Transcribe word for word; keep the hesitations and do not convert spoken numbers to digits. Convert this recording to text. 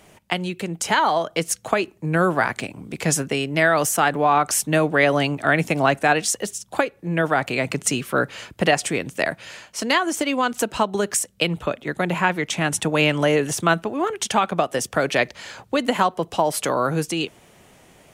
And you can tell it's quite nerve-wracking because of the narrow sidewalks, no railing or anything like that. It's, it's quite nerve-wracking, I could see, for pedestrians there. So now the city wants the public's input. You're going to have your chance to weigh in later this month, but we wanted to talk about this project with the help of Paul Storer, who's the